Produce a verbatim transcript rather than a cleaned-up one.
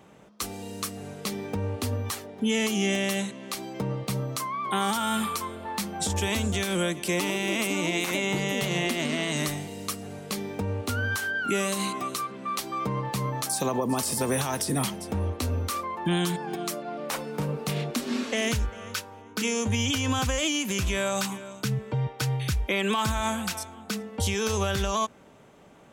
Yeah, yeah. Ah, uh, stranger again. Yeah. It's all about masses of the heart, you know. Hmm. Hey, you be my baby girl. In my heart, you alone.